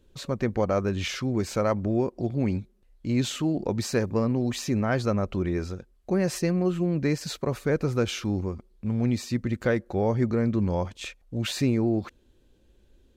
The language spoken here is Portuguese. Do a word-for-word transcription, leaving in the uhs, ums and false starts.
próxima temporada de chuvas será boa ou ruim. Isso observando os sinais da natureza. Conhecemos um desses profetas da chuva, no município de Caicó, Rio Grande do Norte, o senhor